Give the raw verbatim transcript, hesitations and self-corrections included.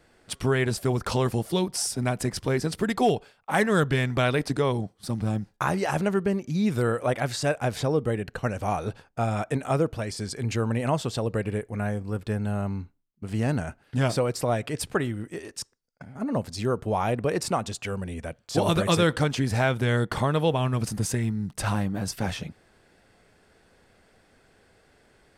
This parade is filled with colorful floats, and that takes place. It's pretty cool. I've never been, but I'd like to go sometime. I, I've never been either. Like I've said, I've celebrated Carnival uh, in other places in Germany, and also celebrated it when I lived in um, Vienna. Yeah. So it's like it's pretty. It's I don't know if it's Europe wide, but it's not just Germany that celebrates well, other, other countries have their carnival, but I don't know if it's at the same time as Fasching.